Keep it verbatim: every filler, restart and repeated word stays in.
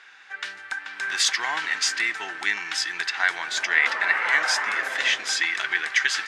The strong and stable winds in the Taiwan Strait enhance the efficiency of electricity